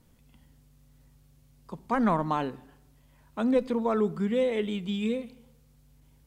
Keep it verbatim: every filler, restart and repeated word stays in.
Que pas normal. Ang trobat lo gure e li die